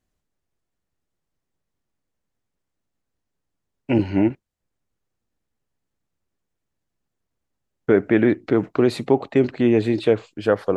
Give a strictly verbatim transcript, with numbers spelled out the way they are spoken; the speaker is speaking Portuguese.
Uhum. Pe- Pelo, pe- por esse pouco tempo que a gente já, já falou.